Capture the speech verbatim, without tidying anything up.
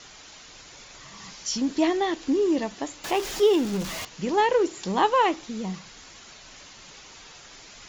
Чемпионат мира по хоккею Беларусь-Словакия.